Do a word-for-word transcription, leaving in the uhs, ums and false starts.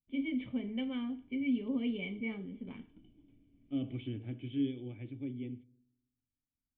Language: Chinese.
就是纯的吗？就是油和盐这样子是吧？呃，不是，它就是我还是会腌